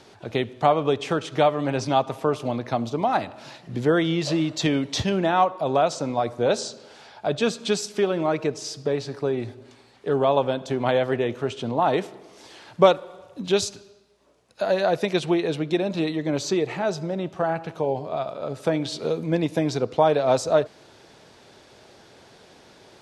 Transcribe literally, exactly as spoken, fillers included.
Okay, probably church government is not the first one that comes to mind. It'd be very easy to tune out a lesson like this, uh, just, just feeling like it's basically irrelevant to my everyday Christian life. But just, I, I think as we as we get into it, you're going to see it has many practical uh, things, uh, many things that apply to us. I,